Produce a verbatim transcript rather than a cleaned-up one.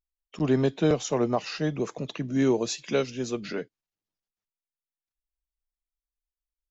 Tous les metteurs sur le marché doivent contribuer au recyclage des objets.